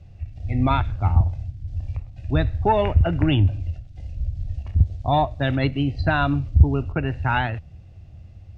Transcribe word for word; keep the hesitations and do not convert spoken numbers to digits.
in Moscow with full agreement. Or there may be some who will criticize